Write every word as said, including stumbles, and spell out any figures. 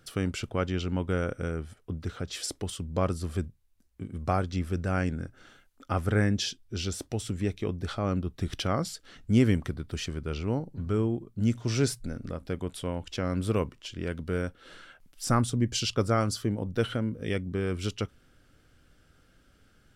w swoim przykładzie, że mogę oddychać w sposób bardzo wy, bardziej wydajny, a wręcz, że sposób, w jaki oddychałem dotychczas, nie wiem, kiedy to się wydarzyło, był niekorzystny dla tego, co chciałem zrobić. Czyli jakby sam sobie przeszkadzałem swoim oddechem jakby w rzeczach,